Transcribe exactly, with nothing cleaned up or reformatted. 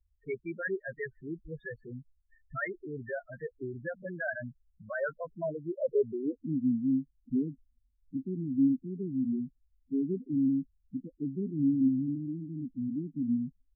ਖੇਤੀਬਾੜੀ ਅਤੇ food processing, ਸਥਾਈ ਊਰਜਾ ਅਤੇ ਊਰਜਾ ਭੰਡਾਰਨ, ਬਾਇਓਟੈਕਨੋਲੋਜੀ ਅਤੇ ਬਾਇਓ ਇੰਜੀਨੀਅਰਿੰਗ, ਕੋਵਿਡ ਉੱਨੀ ਅਤੇ ਉੱਭਰ ਰਹੀਆਂ ਮਹਾਂਮਾਰੀਆਂ ਦੇ ਮੁਕਾਬਲੇ ਕਰਨਾ